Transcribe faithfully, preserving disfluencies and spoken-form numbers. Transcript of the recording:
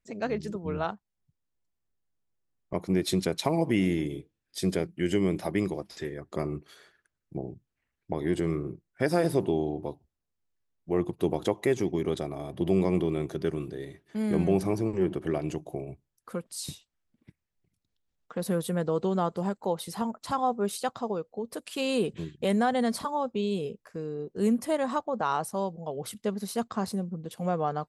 생각일지도 음. 몰라. 아, 근데 진짜 창업이 진짜 요즘은 답인 것 같아. 약간 뭐, 막 요즘 회사에서도 막 월급도 막 적게 주고 이러잖아. 노동 강도는 그대로인데 연봉 음, 상승률도 별로 안 좋고. 그렇지. 그래서 요즘에 너도 나도 할 거 없이 상- 창업을 시작하고 있고, 특히 음, 옛날에는 창업이 그 은퇴를 하고 나서 뭔가 오십 대부터 시작하시는 분들 정말 많았고,